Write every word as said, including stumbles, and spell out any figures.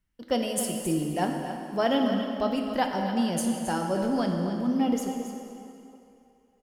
ನಾಲ್ಕನೇ ಸುತ್ತಿನಿಂದ, ವರನು ಪವಿತ್ರ ಅಗ್ನಿಯ ಸುತ್ತ ವಧುವನ್ನು ಮುನ್ನಡೆಸು